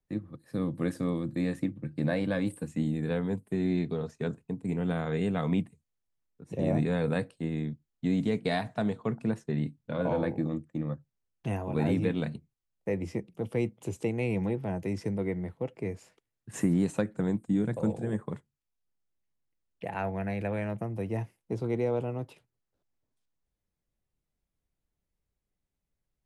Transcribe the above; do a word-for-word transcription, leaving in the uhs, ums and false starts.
Sí, por eso, por eso te iba a decir, porque nadie la ha visto, así literalmente he conocido a otra gente que no la ve, la omite. Entonces yo, yo Ya. la verdad es que yo diría que hasta mejor que la serie, la otra la que O continúa. ya, O volá, podéis sí. verla ahí. Te dice, Fate Stay Night es muy buena, te diciendo que es mejor que es. Sí, exactamente, yo la encontré O mejor. ya, bueno, ahí la voy anotando, ya. Eso quería para la noche.